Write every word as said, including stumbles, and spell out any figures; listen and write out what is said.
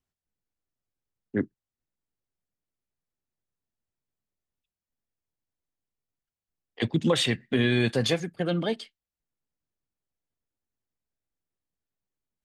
Mm. Écoute, moi, je sais, euh, t'as déjà vu Prison Break?